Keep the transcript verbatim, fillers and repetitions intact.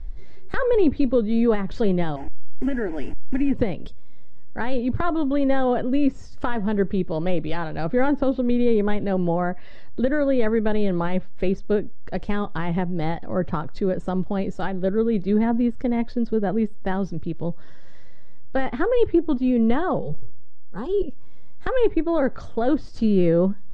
How many people do you actually know? Literally. What do you think? Right? You probably know at least five hundred people, maybe. I don't know. If you're on social media, you might know more. Literally everybody in my Facebook account I have met or talked to at some point. So I literally do have these connections with at least a thousand people. But how many people do you know? Right? How many people are close to you